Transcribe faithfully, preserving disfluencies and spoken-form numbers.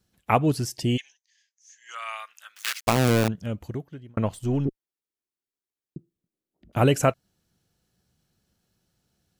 Abosystem für ähm, sehr spannende äh, Produkte, die man noch so... Alex hat